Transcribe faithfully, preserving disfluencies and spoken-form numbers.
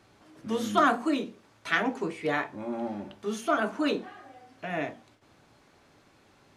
不算会谈科学，嗯，不算会，哎。